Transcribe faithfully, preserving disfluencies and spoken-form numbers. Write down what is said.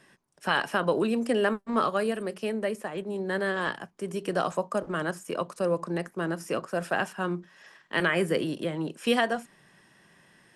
ف- فبقول يمكن لما اغير مكان ده يساعدني ان انا ابتدي كده افكر مع نفسي اكتر واكونكت مع نفسي اكتر، فافهم انا عايزه ايه، يعني في هدف